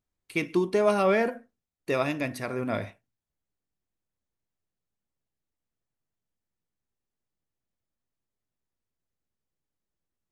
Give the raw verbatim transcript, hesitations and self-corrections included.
que tú te vas a ver, te vas a enganchar de una vez.